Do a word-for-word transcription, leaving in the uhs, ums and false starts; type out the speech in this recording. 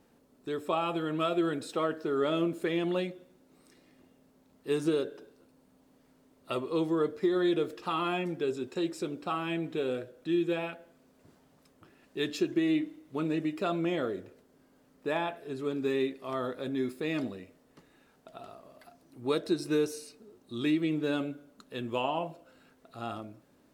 their father and mother and start their own family? Is it over a period of time? Does it take some time to do that? It should be when they become married. That is when they are a new family. Uh, what does this leaving them involve? Um,